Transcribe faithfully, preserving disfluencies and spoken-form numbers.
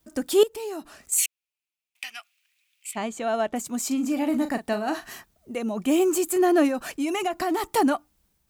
っと聞いてよ。最初は私も信じられなかったわ。でも現実なのよ。夢が叶ったの。